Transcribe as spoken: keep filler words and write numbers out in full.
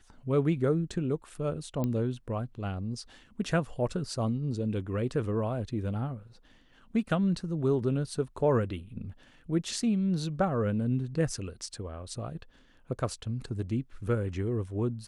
where we go to look first on those bright lands which have hotter suns and a greater variety than ours, we come to the wilderness of Coradine, which seems barren and desolate to our sight, accustomed to the deep verdure of woods